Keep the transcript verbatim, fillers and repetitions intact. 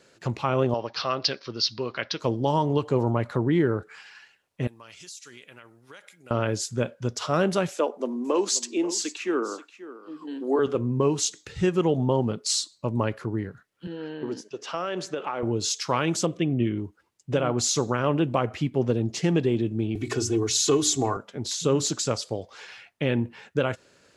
compiling all the content for this book, I took a long look over my career and my history, and I recognized that the times I felt the most the insecure, most insecure mm-hmm. were the most pivotal moments of my career. Mm. It was the times that I was trying something new, that I was surrounded by people that intimidated me because they were so smart and so successful, and that I